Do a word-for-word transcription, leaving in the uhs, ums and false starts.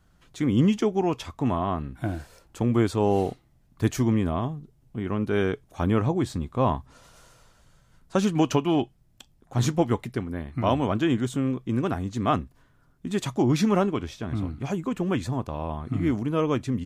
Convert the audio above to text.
지금 인위적으로 자꾸만 네. 정부에서 대출금리나 이런 데 관여를 하고 있으니까 사실 뭐 저도 관심법이 없기 때문에 음. 마음을 완전히 읽을 수 있는 건 아니지만 이제 자꾸 의심을 하는 거죠, 시장에서. 음. 야, 이거 정말 이상하다. 이게 음. 우리나라가 지금